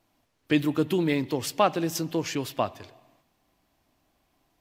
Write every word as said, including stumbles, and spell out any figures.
Pentru că Tu mi-ai întors spatele, îți întorc și eu spatele.